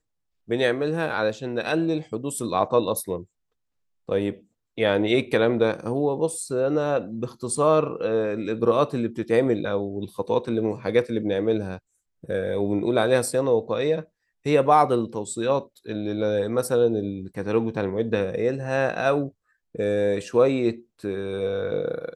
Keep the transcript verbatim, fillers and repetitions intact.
بنعملها علشان نقلل حدوث الأعطال أصلا. طيب، يعني إيه الكلام ده؟ هو بص، أنا باختصار آه، الإجراءات اللي بتتعمل أو الخطوات اللي الحاجات اللي بنعملها آه، وبنقول عليها صيانة وقائية، هي بعض التوصيات اللي مثلا الكتالوج بتاع المعدة قايلها، أو آه، شوية آه،